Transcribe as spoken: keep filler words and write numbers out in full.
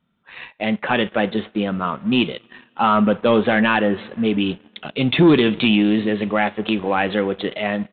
and cut it by just the amount needed. Um, but those are not as maybe uh, intuitive to use as a graphic equalizer, which and